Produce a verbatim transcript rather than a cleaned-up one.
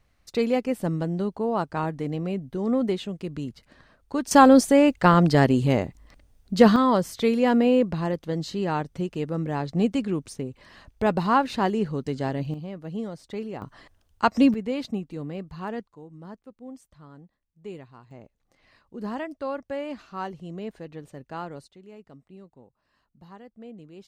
Australia के संबंधों को आकार देने में दोनों देशों के बीच कुछ सालों से काम जारी है। जहां ऑस्ट्रेलिया में भारतवंशी आर्थिक एवं राजनीतिक रूप से प्रभावशाली होते जा रहे हैं, वहीं ऑस्ट्रेलिया अपनी विदेश नीतियों में भारत को महत्वपूर्ण स्थान दे रहा है। उदाहरण तौर पे हाल ही में फेडरल सरकार ऑस्ट्रेलियाई कंपनियों को भारत में निवेश